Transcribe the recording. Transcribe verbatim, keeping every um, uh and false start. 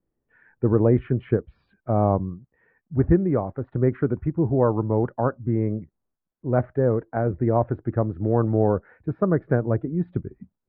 the relationships um, within the office to make sure that people who are remote aren't being left out as the office becomes more and more, to some extent, like it used to be?